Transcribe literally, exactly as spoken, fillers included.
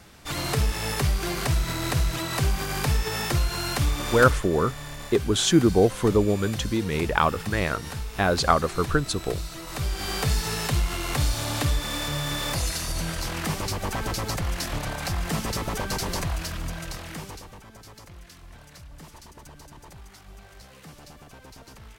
Wherefore, it was suitable for the woman to be made out of man, as out of her principle.